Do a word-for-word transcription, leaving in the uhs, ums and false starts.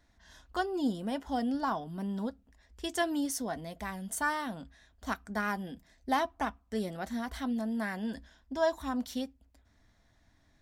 ก็หนีไม่พ้นเหล่ามนุษย์ที่จะมีส่วนในการสร้างผลักดันและปรับเปลี่ยนวัฒนธรรมนั้นๆด้วยความคิด